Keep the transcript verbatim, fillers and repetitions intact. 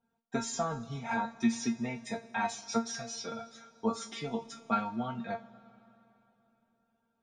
The son he had designated as successor was killed by one of